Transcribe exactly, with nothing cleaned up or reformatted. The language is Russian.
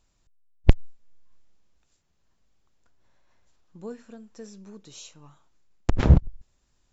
бойфренд из будущего